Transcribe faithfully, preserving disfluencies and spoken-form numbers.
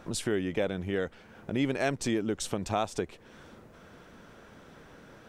Atmosphere you get in here, and even empty it looks fantastic.